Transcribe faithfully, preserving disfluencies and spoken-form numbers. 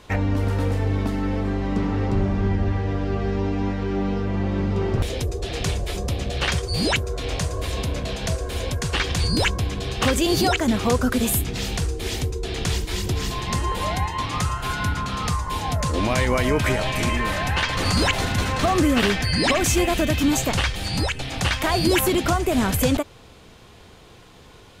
個人評価の報告です。お前はよくやっている。本部より報酬が届きました。開封するコンテナを選択。